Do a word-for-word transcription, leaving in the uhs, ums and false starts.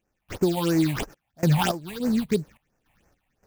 stories and how really you could